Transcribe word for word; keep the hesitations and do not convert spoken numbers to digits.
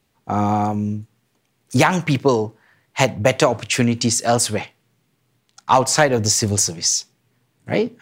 um, young people had better opportunities elsewhere, outside of the civil service, right?